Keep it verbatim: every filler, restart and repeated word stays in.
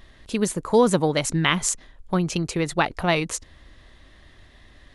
He was the cause of all this mess, pointing to his wet clothes.